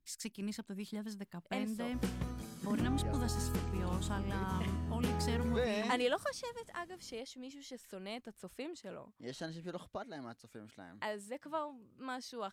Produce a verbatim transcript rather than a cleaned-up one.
Έχεις ξεκινήσει από το δύο χιλιάδες δεκαπέντε. Έρθω. Μπορεί να μην σπούδασες ηθοποιός, αλλά όλοι ξέρουμε ότι... אני לא חושבת, אגב, שיש מישהו ששונא את הצופים שלו. יש אנשים שלא אכפת להם מהצופים שלהם. אז זה כבר משהו אחר.